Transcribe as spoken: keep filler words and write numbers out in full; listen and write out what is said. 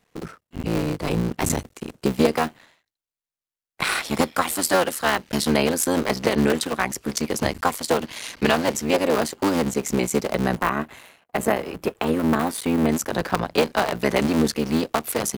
øh, derinde. Altså, det, det virker... Jeg kan godt forstå det fra personalets side, altså der nul-tolerance-politik og sådan noget, jeg kan godt forstå det. Men omvendt så virker det jo også uhensigtsmæssigt, at man bare... Altså, det er jo meget syge mennesker, der kommer ind, og hvordan de måske lige opfører sig